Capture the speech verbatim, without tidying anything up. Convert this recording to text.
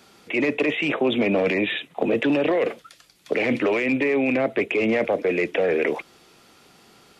tiene tres hijos menores, comete un error. Por ejemplo, vende una pequeña papeleta de droga.